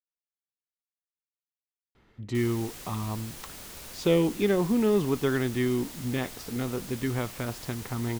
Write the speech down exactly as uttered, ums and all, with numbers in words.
do. Um, so, you know, who knows what they're going to do next. I know that they do have Fast ten coming.